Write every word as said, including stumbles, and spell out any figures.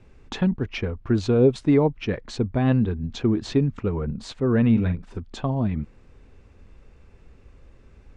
Temperature preserves the objects abandoned to its influence for any length of time.